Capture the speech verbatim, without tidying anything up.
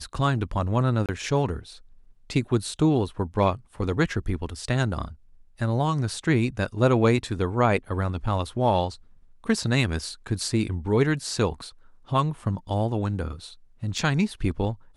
climbed upon one another's shoulders. Teakwood stools were brought for the richer people to stand on, and along the street that led away to the right around the palace walls, Chris and Amos could see embroidered silks hung from all the windows, and Chinese people